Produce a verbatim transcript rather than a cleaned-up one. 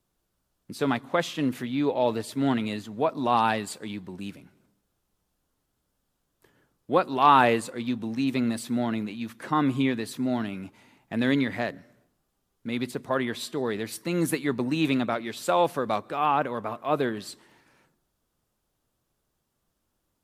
And so my question for you all this morning is, what lies are you believing? What lies are you believing this morning that you've come here this morning and they're in your head? Maybe it's a part of your story. There's things that you're believing about yourself or about God or about others.